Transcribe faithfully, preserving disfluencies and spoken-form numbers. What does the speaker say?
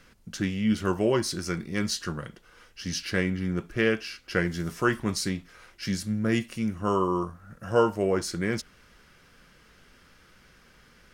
to use her voice as an instrument. She's changing the pitch, changing the frequency. She's making her her voice an instrument.